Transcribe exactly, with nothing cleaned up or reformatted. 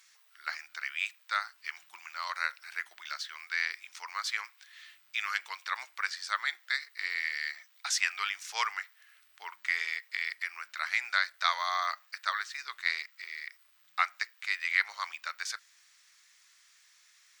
las entrevistas, hemos culminado la recopilación de información y nos encontramos precisamente eh, haciendo el informe porque eh, en nuestra agenda estaba establecido que eh, antes que lleguemos a mitad de septiembre